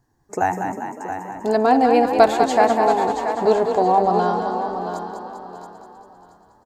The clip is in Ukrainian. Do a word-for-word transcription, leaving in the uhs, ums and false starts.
Для мене він в першу чергу дуже поламана